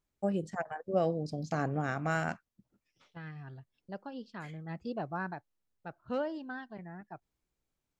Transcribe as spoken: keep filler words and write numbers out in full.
พอเห็นฉากนั้นก็แบบโอ้โหสงสารหมามากใช่ค่ะแล้วแล้วก็อีกฉากหนึ่งนะที่แบบว่าแบบแบบเฮ้ยมากเลยนะกับ